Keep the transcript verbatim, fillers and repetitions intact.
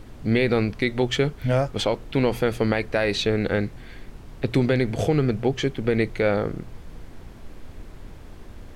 meer dan kickboksen. Ja. Was al, toen al fan van Mike Tyson. En, en toen ben ik begonnen met boksen. Toen ben ik... Uh,